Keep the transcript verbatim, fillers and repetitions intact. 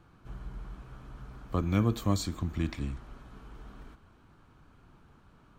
But never trust you completely.